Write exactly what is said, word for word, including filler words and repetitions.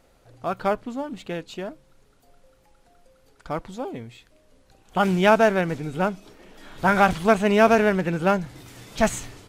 Aa karpuz varmış gerçi ya. Karpuz var mıymış? Lan niye haber vermediniz lan? Lan karpuzlar, sen niye haber vermediniz lan? Kes.